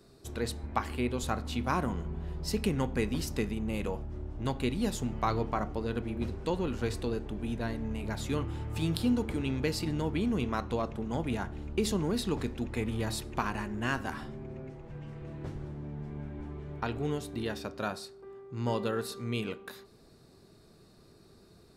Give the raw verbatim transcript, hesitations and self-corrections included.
Los tres pajeros archivaron. Sé que no pediste dinero. No querías un pago para poder vivir todo el resto de tu vida en negación, fingiendo que un imbécil no vino y mató a tu novia. Eso no es lo que tú querías para nada. Algunos días atrás, Mother's Milk.